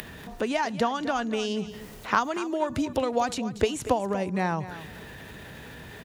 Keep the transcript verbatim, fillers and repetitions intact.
But yeah, it dawned on me, how many more people are watching baseball right now?